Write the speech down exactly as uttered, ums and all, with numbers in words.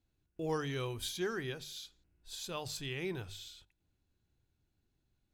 Oreosirius celsianus.